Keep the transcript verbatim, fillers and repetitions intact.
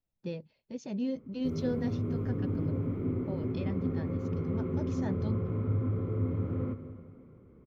で、私は流、流暢な人価格の方を選んでたんですけど、ま、マキさんどう